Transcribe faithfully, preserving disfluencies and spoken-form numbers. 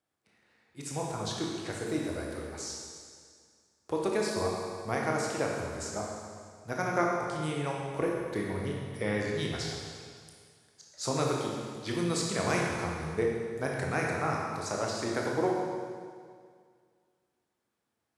いつも楽しく聞かせていただいております。ポッドキャストは前から好きだったのですが、なかなかお気に入りのこれというものに出会えずにいました。そんな時、自分の好きなワインの関連で何かないかなと探していたところ、